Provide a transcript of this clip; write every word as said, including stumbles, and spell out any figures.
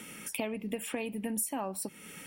carried the freight themselves.